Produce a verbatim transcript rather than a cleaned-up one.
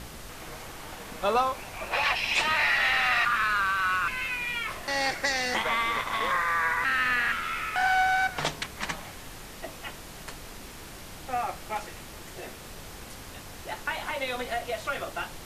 Hello? Oh, classic. Yeah, hi, hi Naomi. Uh, yeah, sorry about that.